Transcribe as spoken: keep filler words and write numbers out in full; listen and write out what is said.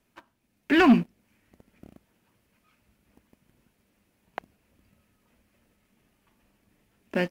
bloem.